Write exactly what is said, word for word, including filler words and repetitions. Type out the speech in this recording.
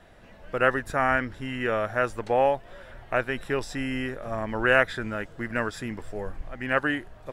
But every time he uh, has the ball, I think he'll see um, a reaction like we've never seen before. I mean, every